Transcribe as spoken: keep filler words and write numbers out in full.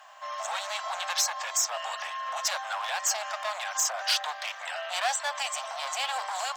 Вольный университет свободы. Будет обновляться и пополняться штотыдня. И раз на тыдзень в неделю вы